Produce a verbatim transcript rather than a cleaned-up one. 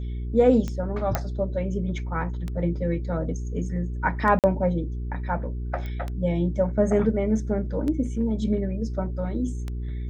E é isso, eu não gosto dos plantões de vinte e quatro, quarenta e oito horas. Eles acabam com a gente, acabam. E aí, então, fazendo menos plantões, assim, né, diminuindo os plantões,